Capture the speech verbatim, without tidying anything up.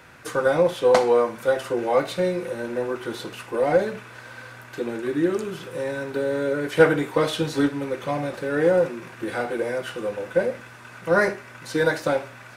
for now. So um, thanks for watching, and remember to subscribe to my videos, and uh, if you have any questions, leave them in the comment area and be happy to answer them. Okay? Alright, see you next time.